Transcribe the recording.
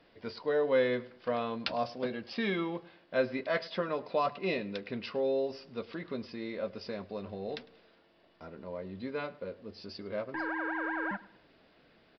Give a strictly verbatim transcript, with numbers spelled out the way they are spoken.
the square wave from oscillator two as the external clock in that controls the frequency of the sample and hold. I don't know why you do that, but let's just see what happens.